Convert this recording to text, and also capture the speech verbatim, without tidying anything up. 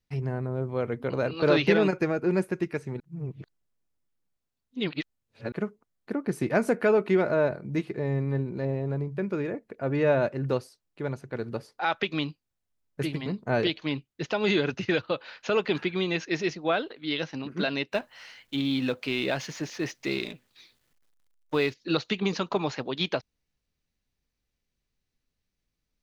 Ay, no, no me puedo recordar, No te pero tiene dijeron. una tema, una estética similar. Mm, "Ni- Creo, creo que sí. Han sacado que iba a, dije, en el, en la Nintendo Direct había el dos, que iban a sacar el dos. Ah, Pikmin. ¿Es Pikmin? Pikmin, Ah, ya. Pikmin, está muy divertido. Solo que en Pikmin es, es, es igual, llegas en un Ujú. planeta y lo que haces es este, pues los Pikmin son como cebollitas.